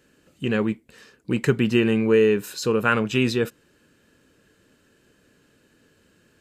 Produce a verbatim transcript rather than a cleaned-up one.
You know, we we could be dealing with sort of analgesia.